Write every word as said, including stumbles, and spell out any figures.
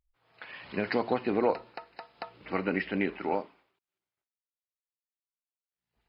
Inače, ova kost je vrlo tvrda, ništa nije trulo.